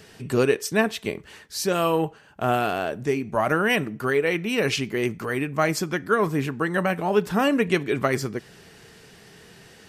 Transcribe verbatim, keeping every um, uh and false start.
good at Snatch Game. So uh, they brought her in. Great idea. She gave great advice to the girls. They should bring her back all the time to give advice to the